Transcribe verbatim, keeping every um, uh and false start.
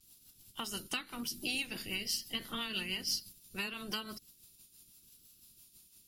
As de takomst ivich is en einleas, wêrom dan it